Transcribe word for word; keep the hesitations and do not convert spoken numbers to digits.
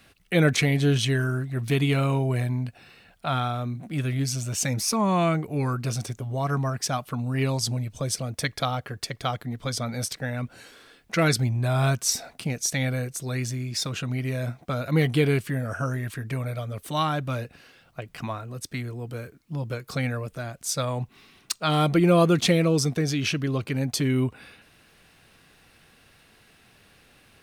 interchanges your your video and um, either uses the same song or doesn't take the watermarks out from Reels when you place it on TikTok or TikTok when you place it on Instagram. It drives me nuts. Can't stand it. It's lazy social media. But I mean, I get it if you're in a hurry, if you're doing it on the fly, but like, come on, let's be a little bit, a little bit cleaner with that. So, uh, but you know, other channels and things that you should be looking into.